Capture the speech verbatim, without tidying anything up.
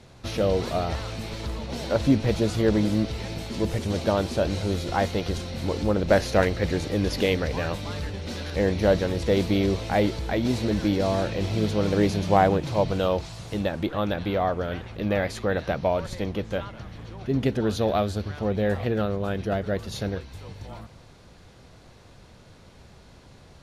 Show uh, a few pitches here. We, we're pitching with Don Sutton, who's I think is one of the best starting pitchers in this game right now. Aaron Judge on his debut. I, I used him in B R, and he was one of the reasons why I went twelve and oh in that B, on that B R run. In there, I squared up that ball. Just didn't get the didn't get the result I was looking for there. Hit it on the line drive right to center.